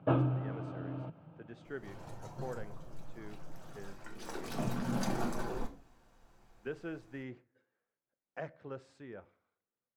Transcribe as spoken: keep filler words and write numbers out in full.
to the emissaries to distribute according to his will. This is the ecclesia,